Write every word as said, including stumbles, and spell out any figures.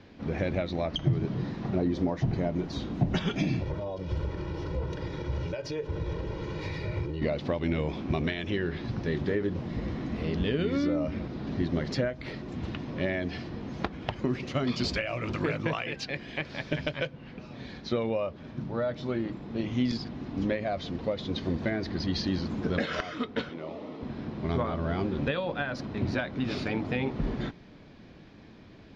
The head has a lot to do with it, and I use Marshall cabinets. um, that's it. And you guys probably know my man here, Dave David. Hello. He's, uh, he's my tech, and we're trying to stay out of the red light. So uh, we're actually, he's may have some questions from fans because he sees them a lot, you know, when I'm not around. And they all ask exactly the same thing.